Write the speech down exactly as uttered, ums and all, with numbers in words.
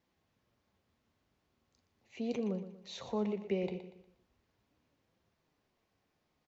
фильмы с холли берри